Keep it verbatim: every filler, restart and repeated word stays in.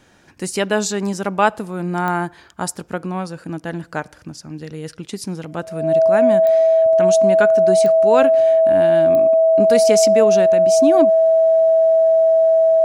То есть я даже не зарабатываю на астропрогнозах и натальных картах, на самом деле. Я исключительно зарабатываю на рекламе, потому что мне как-то до сих пор... Э, ну, то есть я себе уже это объяснила.